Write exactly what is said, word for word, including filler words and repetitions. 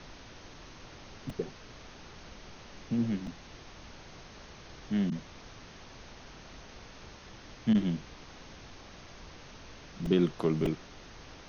ठीक है। हुँ, हुँ, हुँ। हुँ। हुँ, हुँ। बिल्कुल, बिल